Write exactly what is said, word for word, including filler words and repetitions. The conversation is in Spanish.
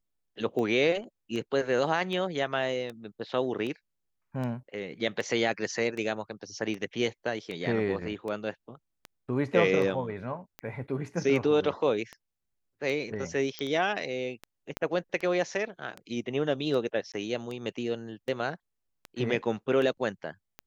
Lo jugué y después de dos años ya me, me empezó a aburrir. Mm, Eh, ya empecé ya a crecer, digamos que empecé a salir de fiesta. Dije, ya no sí, puedo sí. seguir jugando esto. Tuviste otros Eh, hobbies, ¿no? Tuviste sí, otros tuve otros hobbies. hobbies. Sí, Sí. entonces dije, ya, eh, ¿esta cuenta qué voy a hacer? Ah, y tenía un amigo que ta- seguía muy metido en el tema y me Sí. compró la cuenta.